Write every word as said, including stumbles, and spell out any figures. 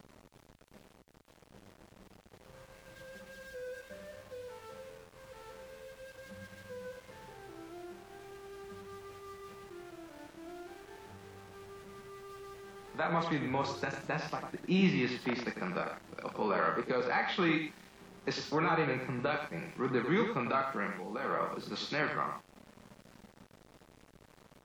That must be the most, that's, that's like the easiest piece to conduct, a bolero, because actually, it's, we're not even conducting. The real conductor in bolero is the snare drum.